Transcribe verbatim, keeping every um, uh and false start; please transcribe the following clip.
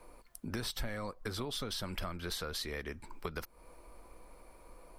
This tale is also sometimes associated with the